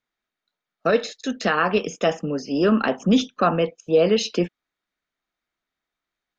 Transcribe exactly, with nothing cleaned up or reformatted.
Heutzutage ist das Museum als nicht kommerzielle Stiftung